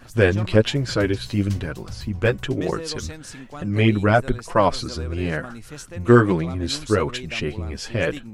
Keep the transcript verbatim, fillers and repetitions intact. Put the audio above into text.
Then, catching sight of Stephen Dedalus, he bent towards him and made rapid crosses in the air, gurgling in his throat and shaking his head.